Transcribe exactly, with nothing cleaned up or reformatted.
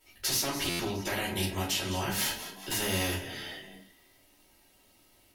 To some people, they don't need much in life. They're